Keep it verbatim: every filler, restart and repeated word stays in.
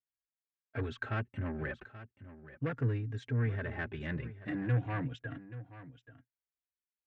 I was caught in a rip. Luckily, the story had a happy ending, and no harm was done.